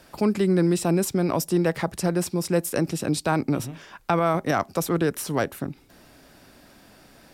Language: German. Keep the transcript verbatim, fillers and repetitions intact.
grundlegenden Mechanismen, aus denen der Kapitalismus letztendlich entstanden ist. Mhm. Aber ja, das würde jetzt zu weit führen.